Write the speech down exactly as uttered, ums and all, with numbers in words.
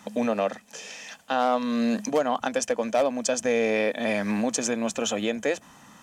Un honor. Um, bueno, antes te he contado, muchas de, eh, muchos de nuestros oyentes